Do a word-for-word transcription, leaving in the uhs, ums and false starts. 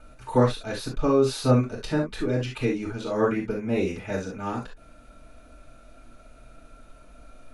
Of course, I suppose some attempt to educate you has already been made, has it not?